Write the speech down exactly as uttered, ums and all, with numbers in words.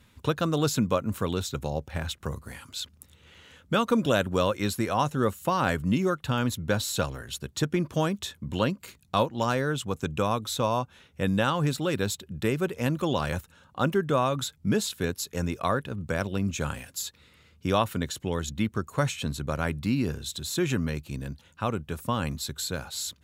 Click on the Listen button for a list of all past programs. Malcolm Gladwell is the author of five New York Times bestsellers, The Tipping Point, Blink, Outliers, What the Dog Saw, and now his latest, David and Goliath, Underdogs, Misfits, and the Art of Battling Giants. He often explores deeper questions about ideas, decision-making, and how to define success.